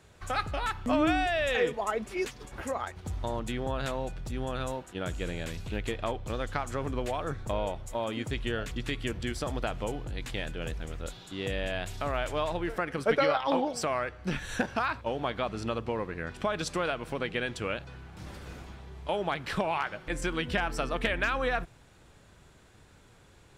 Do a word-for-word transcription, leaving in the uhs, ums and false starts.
Oh, hey! Oh, my Jesus Christ. Oh, do you want help? Do you want help? You're not getting any. You're not getting... Oh, another cop drove into the water. Oh, oh, you think you're... You think you'll do something with that boat? It can't do anything with it. Yeah. All right. Well, I hope your friend comes pick you up. Oh, sorry. Oh, my God. There's another boat over here. Probably destroy that before they get into it. Oh, my God. Instantly capsized. Okay, now we have...